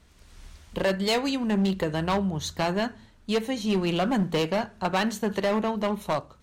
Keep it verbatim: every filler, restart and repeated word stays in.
Ratlleu-hi una mica de nou moscada i afegiu-hi la mantega abans de treure-ho del foc.